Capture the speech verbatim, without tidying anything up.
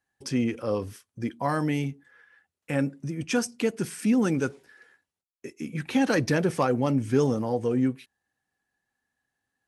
of the Army, and you just get the feeling that you can't identify one villain, although you